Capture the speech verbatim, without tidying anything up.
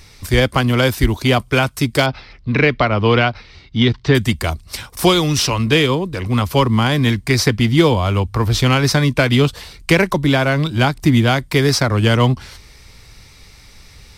Sociedad Española de Cirugía Plástica, Reparadora y Estética. Fue un sondeo, de alguna forma, en el que se pidió a los profesionales sanitarios que recopilaran la actividad que desarrollaron